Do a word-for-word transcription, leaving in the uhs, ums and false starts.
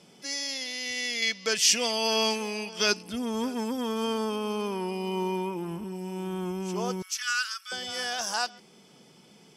بشوق دور شد جعبه حق